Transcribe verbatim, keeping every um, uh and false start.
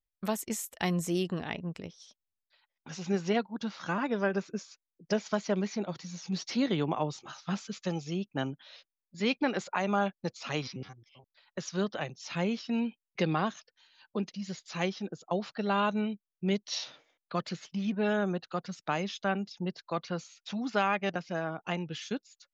Was ist ein Segen eigentlich? Das ist eine sehr gute Frage, weil das ist das, was ja ein bisschen auch dieses Mysterium ausmacht. Was ist denn Segnen? Segnen ist einmal eine Zeichenhandlung. Es wird ein Zeichen gemacht und dieses Zeichen ist aufgeladen mit Gottes Liebe, mit Gottes Beistand, mit Gottes Zusage, dass er einen beschützt.